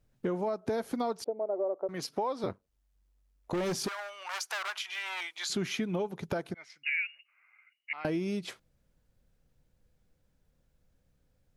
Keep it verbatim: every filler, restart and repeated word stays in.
Eu vou até final de semana agora com a minha esposa conhecer um restaurante de, de sushi novo que tá aqui na cidade. Aí, tipo,